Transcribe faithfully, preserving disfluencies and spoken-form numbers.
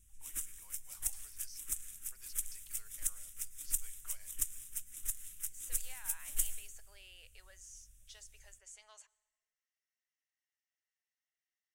going to be going well for this for this particular era. But, but go ahead. So yeah, I mean, basically, it was just because the singles